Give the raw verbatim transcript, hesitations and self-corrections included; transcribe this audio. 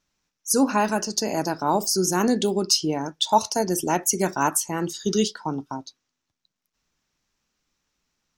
So heiratete er darauf Susanne Dorothea, Tochter des Leipziger Ratsherrn Friedrich Conrad.